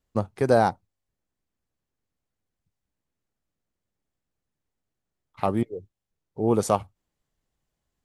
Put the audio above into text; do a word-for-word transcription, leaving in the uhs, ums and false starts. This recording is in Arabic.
كده يعني. حبيبي، قول يا صاحبي.